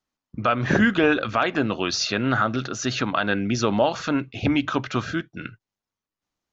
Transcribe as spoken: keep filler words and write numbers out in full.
Beim Hügel-Weidenröschen handelt es sich um einen mesomorphen Hemikryptophyten.